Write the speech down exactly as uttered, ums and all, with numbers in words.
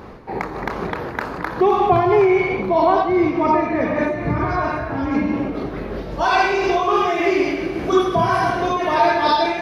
तो पानी बहुत ही इंपॉर्टेंट है, जैसे खाना पानी, और इन दोनों में ही कुछ पांच शब्दों के बारे में